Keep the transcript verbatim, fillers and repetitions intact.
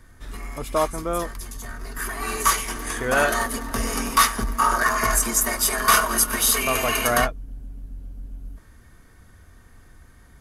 I was talking about. Hear that? Sounds like crap.